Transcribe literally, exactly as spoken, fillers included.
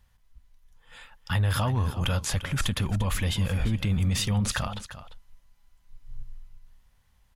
Eine raue oder zerklüftete Oberfläche erhöht den Emissionsgrad.